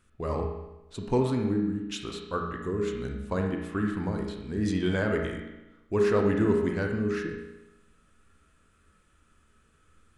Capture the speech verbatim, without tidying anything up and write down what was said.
Well, supposing we reach this Arctic Ocean and find it free from ice and easy to navigate, what shall we do if we have no ship?